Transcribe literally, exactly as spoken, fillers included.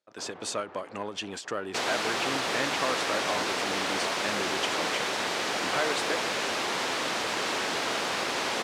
This episode by acknowledging Australia's Aboriginal and Torres Strait Islander communities and their rich culture. We pay respect